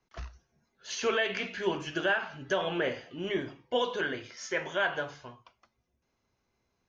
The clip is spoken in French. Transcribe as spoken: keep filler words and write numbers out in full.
Sur les guipures du drap dormait, nu, potelé, ses bras d'enfant.